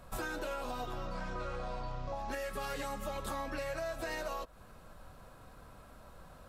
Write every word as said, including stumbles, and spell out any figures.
Fin d'Europe, les vaillants font trembler le vélo.